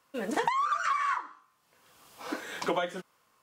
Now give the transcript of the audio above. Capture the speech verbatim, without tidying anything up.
Go back to